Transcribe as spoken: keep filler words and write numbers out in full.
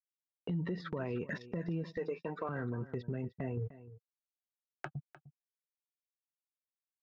In this way, a steady acidic environment is maintained.